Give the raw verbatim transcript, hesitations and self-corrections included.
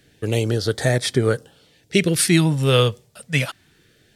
Your name is attached to it. People feel the the